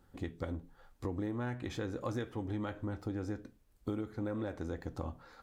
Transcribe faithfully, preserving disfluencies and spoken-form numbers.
képpen problémák, és ez azért problémák, mert hogy azért örökre nem lehet ezeket a